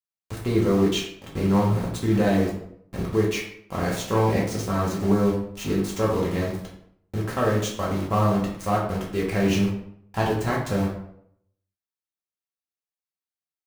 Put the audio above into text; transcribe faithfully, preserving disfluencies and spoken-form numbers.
fever which had been on her two days, and which, by a strong exercise of will, she had struggled against, encouraged by the violent excitement of the occasion, had attacked her.